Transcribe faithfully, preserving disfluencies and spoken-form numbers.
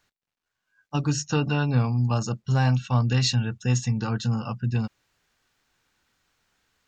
Augustodermium was a planned foundation replacing the original oppidum.